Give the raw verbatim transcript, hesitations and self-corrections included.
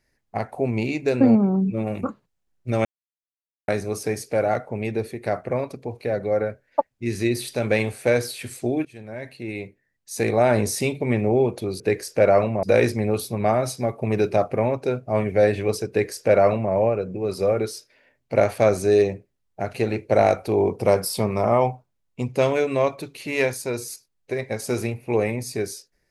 A comida não, Sim. não, não é mais você esperar a comida ficar pronta, porque agora existe também o fast food, né? Que, sei lá, em cinco minutos, ter que esperar uma, dez minutos no máximo, a comida está pronta, ao invés de você ter que esperar uma hora, duas horas para fazer aquele prato tradicional. Então eu noto que essas, tem- essas influências